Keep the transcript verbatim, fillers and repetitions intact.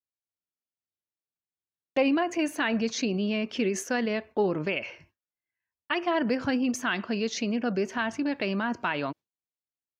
قیمت سنگ چینی کریستال قروه. اگر بخواهیم سنگ‌های چینی را به ترتیب قیمت بیان